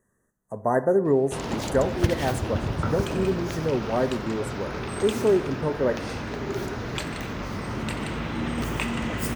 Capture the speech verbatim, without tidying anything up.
Abide by the rules. You don't need to ask questions. You don't even need to know why the rules work. Basically, in poker, like,